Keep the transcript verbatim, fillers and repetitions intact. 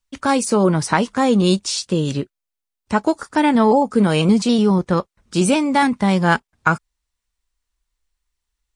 階層の最下位に位置している。他国からの多くの エヌジーオー と慈善団体が